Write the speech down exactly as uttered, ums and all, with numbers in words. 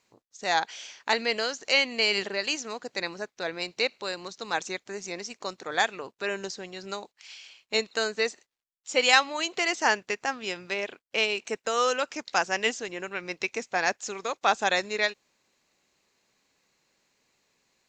O sea, al menos en el realismo que tenemos actualmente podemos tomar ciertas decisiones y controlarlo, pero en los sueños no. Entonces, sería muy interesante también ver eh, que todo lo que pasa en el sueño normalmente que es tan absurdo pasará en mi realidad.